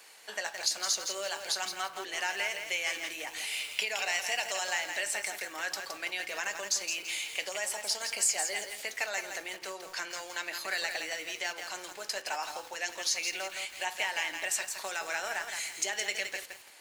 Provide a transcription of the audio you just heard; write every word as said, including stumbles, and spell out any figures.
de las personas, sobre todo de las personas más vulnerables de Almería. Quiero agradecer a todas las empresas que han firmado estos convenios y que van a conseguir que todas esas personas que se acercan al ayuntamiento buscando una mejora en la calidad de vida, buscando un puesto de trabajo, puedan conseguirlo gracias a las empresas colaboradoras. Ya desde que empezó